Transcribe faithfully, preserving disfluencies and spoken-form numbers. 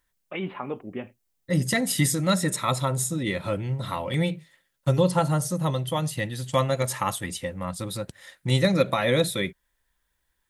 非常的普遍。哎，这样其实那些茶餐室也很好，因为很多茶餐室他们赚钱就是赚那个茶水钱嘛，是不是？你这样子摆热水